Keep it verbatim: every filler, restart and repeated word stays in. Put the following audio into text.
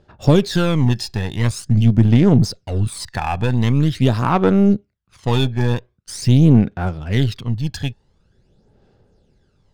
Heute mit der ersten Jubiläumsausgabe, nämlich wir haben Folge zehn erreicht und die trägt